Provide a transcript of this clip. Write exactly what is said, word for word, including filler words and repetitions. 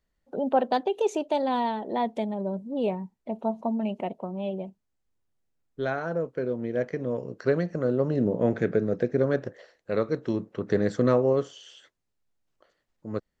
Importante es que existe la, la tecnología, te puedes comunicar con ella. Claro, pero mira que no, créeme que no es lo mismo, aunque pues no te quiero meter. Claro que tú, tú tienes una voz, como